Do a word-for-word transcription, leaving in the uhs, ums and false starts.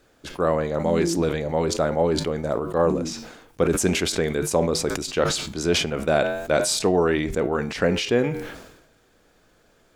growing, I'm always living, I'm always dying, I'm always doing that regardless. But it's interesting that it's almost like this juxtaposition of that that story that we're entrenched in